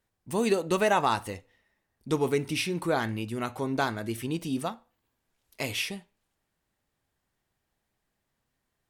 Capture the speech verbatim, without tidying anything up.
Voi do- dove eravate? Dopo venticinque anni di una condanna definitiva, esce